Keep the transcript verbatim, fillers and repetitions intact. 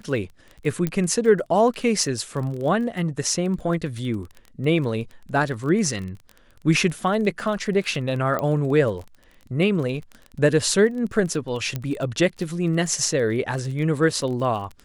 If we considered all cases from one and the same point of view, namely, that of reason, we should find a contradiction in our own will, namely, that a certain principle should be objectively necessary as a universal law,